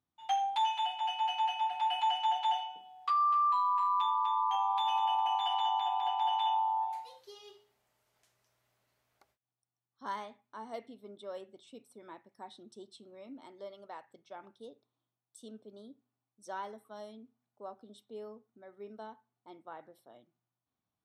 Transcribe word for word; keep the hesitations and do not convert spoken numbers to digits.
Hi, I hope you've enjoyed the trip through my percussion teaching room and learning about the drum kit, timpani, xylophone, glockenspiel, marimba and vibraphone.